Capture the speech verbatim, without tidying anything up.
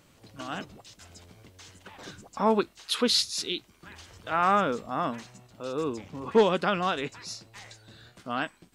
Right. Oh, it twists it. Oh, oh, oh, oh! I don't like this. Right.